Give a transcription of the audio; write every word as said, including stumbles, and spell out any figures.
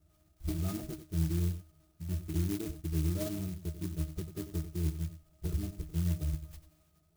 Vamos a distinguir, distribuidos y regularmente y respecto a su forma pequeña parte.